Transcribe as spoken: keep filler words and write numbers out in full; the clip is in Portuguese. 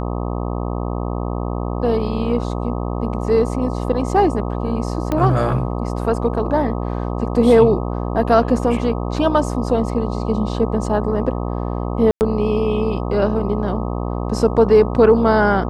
Daí acho que tem que dizer assim os diferenciais, né? Porque isso, sei lá, Aham. isso tu faz em qualquer lugar. Só que tu Sim. reu... Aquela questão de. Tinha umas funções que ele disse que a gente tinha pensado, lembra? Reunir. Eu reunir não. A pessoa poder pôr uma.